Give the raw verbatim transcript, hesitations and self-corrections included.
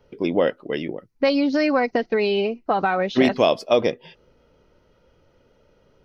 work where you work? They usually work the three twelve-hour shifts. Three twelves. Okay.